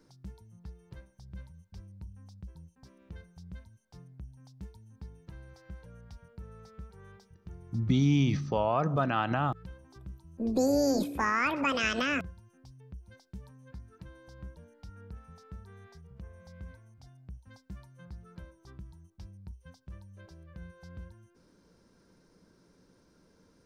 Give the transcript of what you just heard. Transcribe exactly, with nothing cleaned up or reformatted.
B for banana. B for banana.